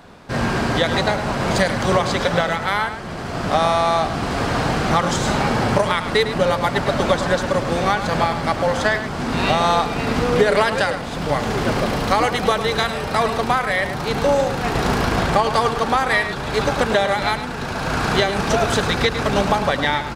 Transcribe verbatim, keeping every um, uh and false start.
Ya kita sirkulasi kendaraan uh, harus proaktif dalam arti petugas dinas perhubungan sama Kapolsek uh, biar lancar semua. Kalau dibandingkan tahun kemarin itu, kalau tahun kemarin itu kendaraan yang cukup sedikit, penumpang banyak.